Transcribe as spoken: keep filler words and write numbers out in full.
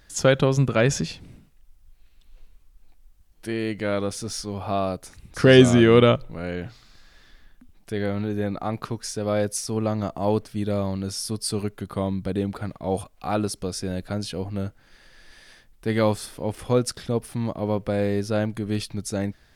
zwanzig dreißig? Digga, das ist so hart. Crazy, sagen, oder? Weil, Digga, wenn du den anguckst, der war jetzt so lange out wieder und ist so zurückgekommen. Bei dem kann auch alles passieren. Er kann sich auch eine, Digga, auf, auf Holz klopfen, aber bei seinem Gewicht mit seinen